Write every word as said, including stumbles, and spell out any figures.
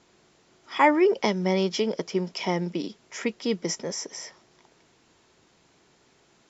hiring and managing a team can be tricky business